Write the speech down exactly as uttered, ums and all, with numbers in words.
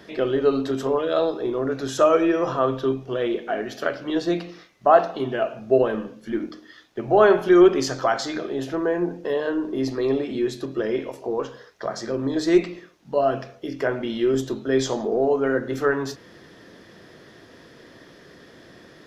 A little tutorial in order to show you how to play Irish tract music, but in the bohem flute. The bohem flute is a classical instrument and is mainly used to play, of course, classical music, but it can be used to play some other different